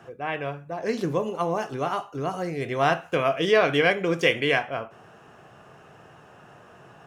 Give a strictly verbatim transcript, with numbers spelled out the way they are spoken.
เออ ได้เนาะ ได้ เฮ้ย หรือว่ามึงเอาวะ หรือว่าเอา หรือว่าเอาอย่างอื่นดีวะ แต่แบบไอ้เหี้ยแบบนี้แม่งดูเจ๋งดีอะ แบบ